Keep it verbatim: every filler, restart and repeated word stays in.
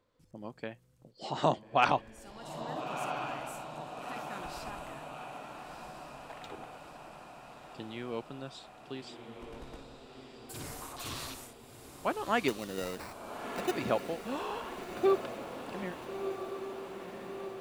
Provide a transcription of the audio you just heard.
I'm okay. Wow. Wow. So much for medical supplies. I found a shotgun. Can you open this, please? Why don't I get one of those? That could be helpful. Poop! Come here.